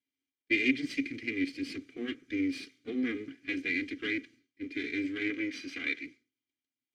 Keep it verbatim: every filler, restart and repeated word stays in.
The agency continues to support these Olim as they integrate into Israeli society.